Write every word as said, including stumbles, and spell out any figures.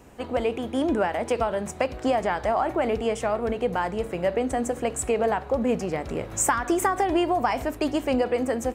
Quality team द्वारा check और inspect किया जाता है और क्वालिटी एश्योर होने के बाद ये फिंगरप्रिंट सेंसर फ्लेक्स केबल आपको भेजी जाती है। साथ ही साथ वीवो वाई फिफ्टी की फिंगरप्रिंट सेंसर